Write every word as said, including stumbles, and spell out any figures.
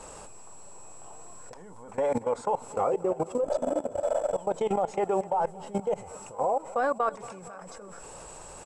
Vem, gostou? Aí deu muito mais cedo. Eu botei de uma cedo um bar de fim de. Qual é o balde aqui, Bart?